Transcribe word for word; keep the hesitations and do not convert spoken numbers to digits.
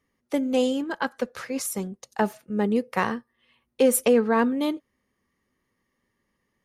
The name of the precinct of Manuka is a remnant